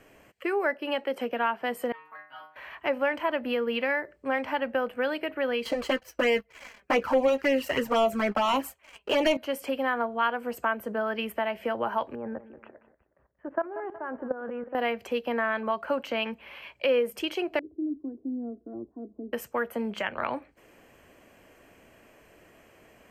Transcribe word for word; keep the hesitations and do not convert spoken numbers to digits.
Through working at the ticket office in I've learned how to be a leader, learned how to build really good relationships with my coworkers as well as my boss, and I've just taken on a lot of responsibilities that I feel will help me in the future. So some of the responsibilities that I've taken on while coaching is teaching thirteen and fourteen-year-old girls how to play the sports in general,